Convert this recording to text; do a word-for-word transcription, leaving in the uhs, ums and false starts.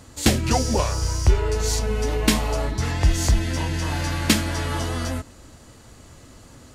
Your mind.